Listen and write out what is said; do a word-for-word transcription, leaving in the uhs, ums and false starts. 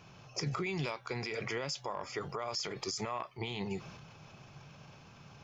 The green lock in the address bar of your browser does not mean you